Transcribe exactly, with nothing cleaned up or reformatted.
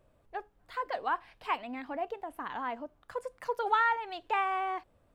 แล้วถ้าเกิดว่าแขกในงานเขาได้กินแต่สาหร่ายเขาเขาจะเขาจะว่าอะไรไหมแก